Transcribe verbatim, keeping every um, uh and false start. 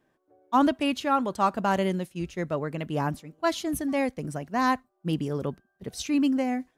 on the Patreon. We'll talk about it in the future, but we're going to be answering questions in there, things like that. Maybe a little bit of streaming there.